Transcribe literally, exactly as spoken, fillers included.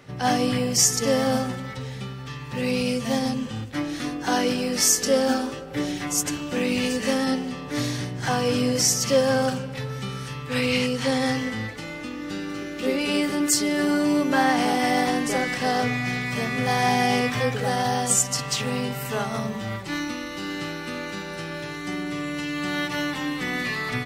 Are you still breathing? Are you still, still breathing? Are you still breathing? Breathe into my hands, I'll cup them like a glass to drink from.